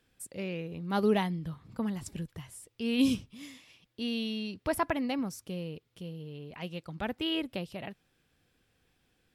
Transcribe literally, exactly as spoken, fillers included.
eh, madurando, como las frutas. Y, y pues aprendemos que, que hay que compartir, que hay jerarquía.